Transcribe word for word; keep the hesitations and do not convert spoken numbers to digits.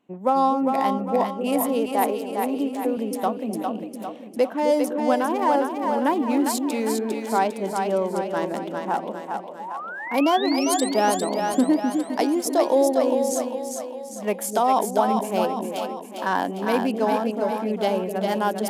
wrong and what is it that is really truly stopping me? Because when I have, when I used to try to deal with my mental health, I never used to journal. I used to always like start one page and maybe go on for a few days, and then I'll just